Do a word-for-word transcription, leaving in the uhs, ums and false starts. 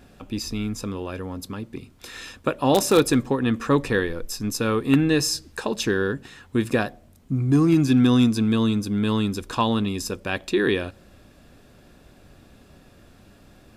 be seen, some of the lighter ones might be. But also it's important in prokaryotes. And so in this culture, we've got millions and millions and millions and millions of colonies of bacteria.